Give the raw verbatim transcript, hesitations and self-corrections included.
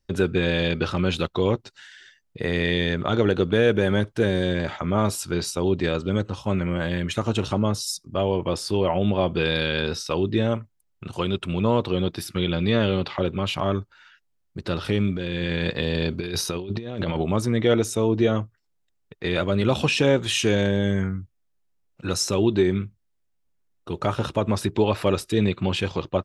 את זה בחמש דקות. אגב, לגבי באמת חמאס וסעודיה, אז באמת נכון, משלחת של חמאס באו ועשו עומרה בסעודיה, אנחנו ראינו תמונות, ראינו את אסמאעיל הנייה, ראינו את חאלד משעל, מתהלכים בסעודיה, גם אבו מאזן הגיע לסעודיה, אבל אני לא חושב שלסעודים כל כך אכפת מהסיפור הפלסטיני, כמו שאיך אכפת